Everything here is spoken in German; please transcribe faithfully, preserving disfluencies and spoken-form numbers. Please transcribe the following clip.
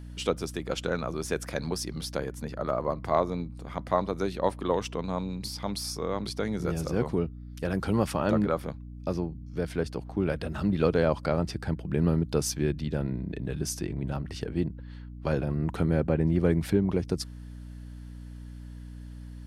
Statistik erstellen. Also ist jetzt kein Muss, ihr müsst da jetzt nicht alle, aber ein paar sind, ein paar haben tatsächlich aufgelauscht und haben, haben's, äh, haben sich da hingesetzt. Ja, sehr also. cool. Ja, dann können wir vor allem... Danke dafür. Also wäre vielleicht auch cool, dann haben die Leute ja auch garantiert kein Problem damit, dass wir die dann in der Liste irgendwie namentlich erwähnen. Weil dann können wir ja bei den jeweiligen Filmen gleich dazu